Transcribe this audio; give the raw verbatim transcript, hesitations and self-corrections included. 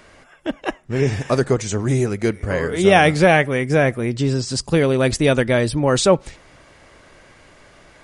Maybe other coaches are really good prayers. Yeah, exactly, exactly. Jesus just clearly likes the other guys more. So